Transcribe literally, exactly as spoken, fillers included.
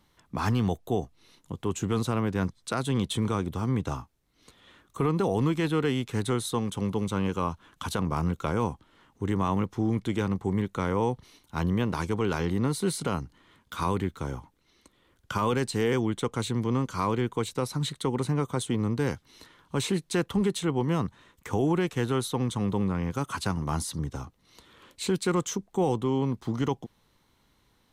많이 먹고 또 주변 사람에 대한 짜증이 증가하기도 합니다. 그런데 어느 계절에 이 계절성 정동장애가 가장 많을까요? 우리 마음을 부흥뜨게 하는 봄일까요? 아니면 낙엽을 날리는 쓸쓸한 가을일까요? 가을에 재해에 울적하신 분은 가을일 것이다 상식적으로 생각할 수 있는데 실제 통계치를 보면 겨울의 계절성 정동장애가 가장 많습니다. 실제로 춥고 어두운 북유럽